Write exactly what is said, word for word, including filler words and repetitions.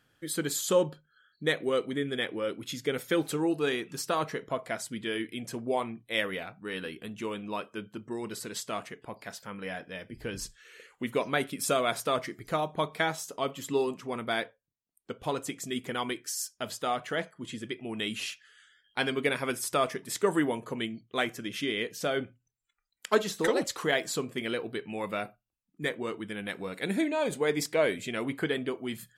sort of sub network within the network, which is going to filter all the, the Star Trek podcasts we do into one area, really, and join like the, the broader sort of Star Trek podcast family out there, because we've got Make It So, our Star Trek Picard podcast. I've just launched one about the politics and economics of Star Trek, which is a bit more niche. And then we're going to have a Star Trek Discovery one coming later this year. So I just thought, cool. let's create something a little bit more of a network within a network. And who knows where this goes? You know, we could end up with